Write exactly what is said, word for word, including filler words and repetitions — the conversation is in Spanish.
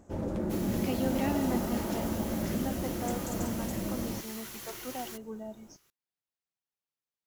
Cayó gravemente enfermo, siendo afectado por las malas condiciones y torturas regulares.